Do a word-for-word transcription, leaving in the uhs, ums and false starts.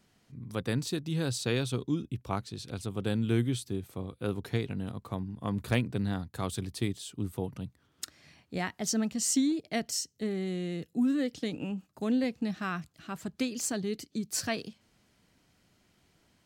Hvordan ser de her sager så ud i praksis? Altså, hvordan lykkes det for advokaterne at komme omkring den her kausalitetsudfordring? Ja, altså man kan sige, at øh, udviklingen grundlæggende har, har fordelt sig lidt i tre